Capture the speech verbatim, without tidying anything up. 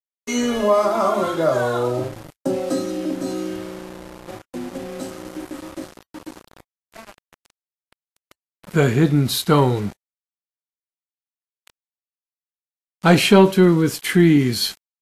A while ago. The hidden stone. I shelter with trees